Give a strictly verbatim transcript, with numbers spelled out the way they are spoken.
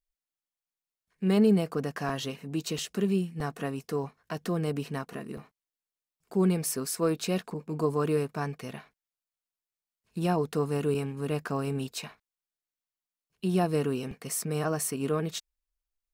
Meni neko da kaže, bit ćeš prvi, napravi to, a to ne bih napravio. Kunem se u svoju ćerku, govorio je Pantera. Ja u to verujem, rekao je Mića. I ja verujem te, smejala se ironično.